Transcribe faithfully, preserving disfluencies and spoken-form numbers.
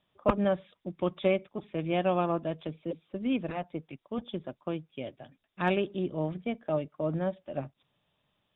Kod nas u početku se vjerovalo da će se svi vratiti kući za koji tjedan, ali i ovdje kao i kod nas